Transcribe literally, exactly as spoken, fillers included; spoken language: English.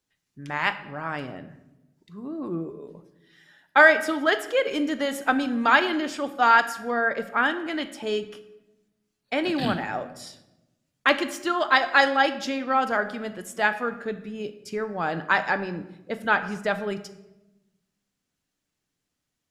Matt Ryan. Ooh. All right, so let's get into this. I mean, my initial thoughts were, if I'm going to take anyone out, I could still, I, I like J-Rod's argument that Stafford could be tier one. I, I mean, if not, he's definitely, t-